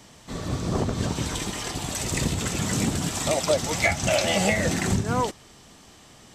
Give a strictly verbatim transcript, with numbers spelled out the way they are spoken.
I don't think we got none in here. No.